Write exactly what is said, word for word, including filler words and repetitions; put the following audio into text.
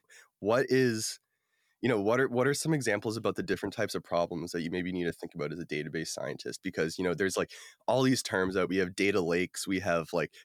what is, you know, what are what are some examples about the different types of problems that you maybe need to think about as a database scientist? Because, you know, there's like all these terms that we have data lakes, we have like